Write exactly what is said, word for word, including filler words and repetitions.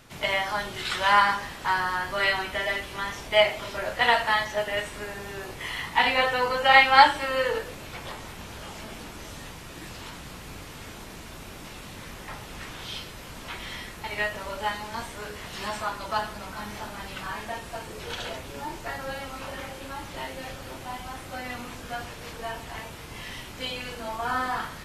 えー、本日はあご縁をいただきまして心から感謝です。ありがとうございます。ありがとうございます。皆さんのバックの神様にも挨拶させていただきました。ご縁をいただきましてありがとうございます。ご縁を結ばせてくださいっていうのは